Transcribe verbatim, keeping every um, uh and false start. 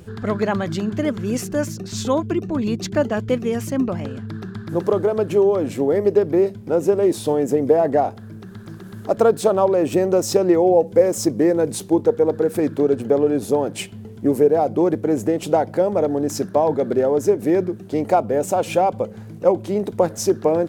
programa de entrevistas sobre política da T V Assembleia. No programa de hoje, o M D B nas eleições em B H. A tradicional legenda se aliou ao P S B na disputa pela Prefeitura de Belo Horizonte. E o vereador e presidente da Câmara Municipal, Gabriel Azevedo, que encabeça a chapa, é o quinto participante